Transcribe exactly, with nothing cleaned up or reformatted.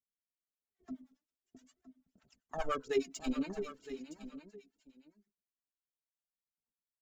Proverbs eighteen.